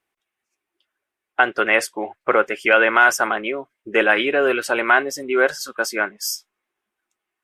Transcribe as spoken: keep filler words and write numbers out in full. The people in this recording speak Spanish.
Antonescu protegió además a Maniu de la ira de los alemanes en diversas ocasiones.